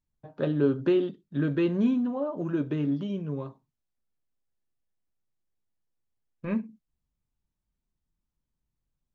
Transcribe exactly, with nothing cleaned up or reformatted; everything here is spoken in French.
s'appelle le, bé- le béninois ou le bélinois? Hmm